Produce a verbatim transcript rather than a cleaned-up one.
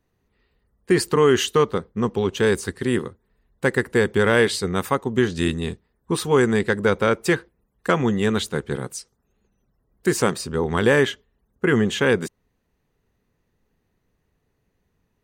Ты строишь что-то, но получается криво, так как ты опираешься на фак-убеждения, усвоенные когда-то от тех, кому не на что опираться. Ты сам себя умаляешь, преуменьшая достижения.